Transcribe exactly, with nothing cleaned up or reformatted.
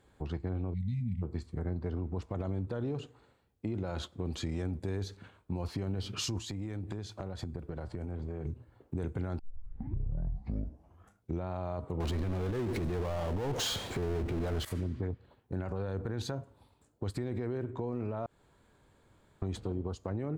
Posiciones no divididas, los diferentes grupos parlamentarios y las consiguientes mociones subsiguientes a las interpelaciones del, del Pleno. La proposición de ley que lleva Vox, eh, que ya les comenté en la rueda de prensa, pues tiene que ver con la histórico español,